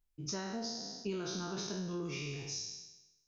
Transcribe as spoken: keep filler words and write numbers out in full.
i les noves tecnologies.